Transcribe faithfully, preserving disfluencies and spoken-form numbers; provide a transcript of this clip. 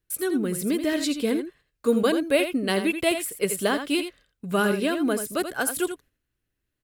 مٔنٛزمہِ درجہِ كین كُمبن پیٹھ نوِ ٹیكس اصلاح كہِ واریاہ مثبت اثرُک